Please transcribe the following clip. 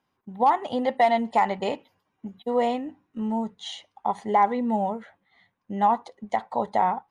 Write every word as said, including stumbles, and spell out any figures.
One independent candidate, Duane Mutch of Larrimore, North Dakota,